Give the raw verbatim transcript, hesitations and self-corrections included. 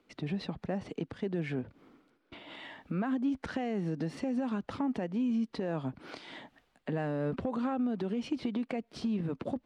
de jeu sur place et prêt de jeu. Mardi treize, de seize heures trente à dix-huit heures, le programme de réussite éducative pro-